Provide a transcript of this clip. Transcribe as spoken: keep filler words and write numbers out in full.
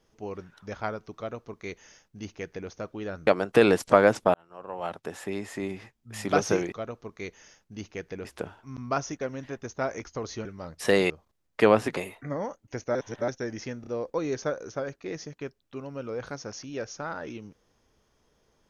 por dejar a tu carro porque dice que te lo está cuidando. Básicamente les pagas para no robarte. Sí, sí, sí los he Básicamente, visto. caro porque dice que te lo... Básicamente te está extorsionando el man. Sí, que básicamente. ¿No? Te está, te está este, diciendo, oye, sa- ¿sabes qué? Si es que tú no me lo dejas así, asá, y